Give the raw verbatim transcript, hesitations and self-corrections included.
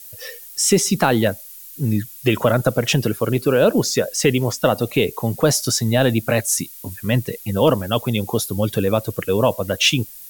Se si taglia del quaranta per cento le forniture della Russia, si è dimostrato che con questo segnale di prezzi ovviamente enorme, no? Quindi un costo molto elevato per l'Europa, da cinque